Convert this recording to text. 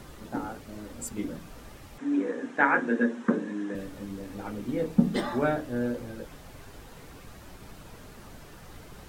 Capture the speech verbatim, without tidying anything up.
صغيرة. تعددت العمليات و